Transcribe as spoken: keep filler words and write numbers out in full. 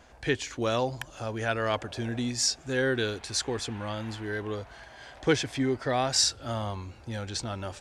pitched well. Uh, we had our opportunities there to, to score some runs. We were able to push a few across, um, you know, just not enough